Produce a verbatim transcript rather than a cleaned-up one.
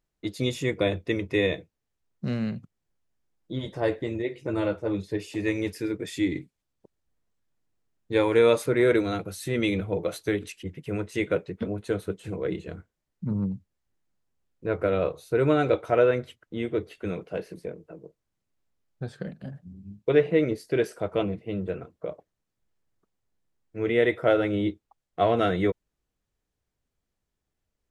いち、にしゅうかんやってみて、うん。いい体験できたなら多分それ自然に続くし、じゃあ俺はそれよりもなんかスイミングの方がストレッチ効いて気持ちいいかって言ってもちろんそっちの方がいいじゃん。うん。だから、それもなんか体に効く言うこと聞くのが大切やね、多分。こ確かにね。こで変にストレスかかんの変じゃん、なんか。無理やり体に合わないよ